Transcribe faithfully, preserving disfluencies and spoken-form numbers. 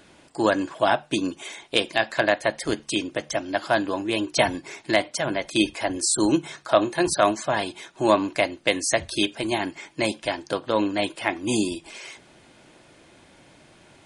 กวนหวาปิงเอกอัครราชทูตจีนประจำนครหลวงเวียงจันทน์และเจ้าหน้าที่ขั้นสูงของทั้งสองฝ่ายร่วมกันเป็นสักขีพยานในการตกลงในครั้งนี้